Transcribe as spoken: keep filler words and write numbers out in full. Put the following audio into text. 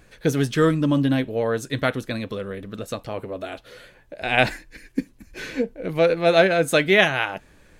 Because it was during the Monday Night Wars. Impact was getting obliterated, but let's not talk about that. Uh, but but I, I was like, yeah,